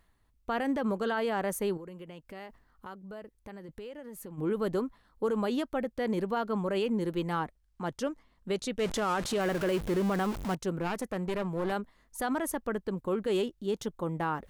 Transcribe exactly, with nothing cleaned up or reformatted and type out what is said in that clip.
பரந்த முகலாய அரசை ஒருங்கிணைக்க அக்பர் தனது பேரரசு முழுவதும் ஒரு மையப்படுத்த நிர்வாக முறையை நிறுவினார் மற்றும் வெற்றி பெற்ற ஆட்சியாளர்களை திருமணம் மற்றும் இராஜதந்திரம் மூலம் சமரசப்படுத்தும் கொள்கையை ஏற்றுக்கொண்டார்.